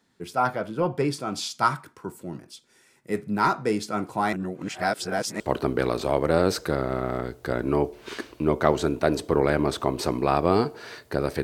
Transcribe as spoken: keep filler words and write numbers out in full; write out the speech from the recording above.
Their stock options, it's all based on stock performance. It's not based on client rewards. Porten bé les obres, que, que no, no causen tants problemes com semblava, que de fet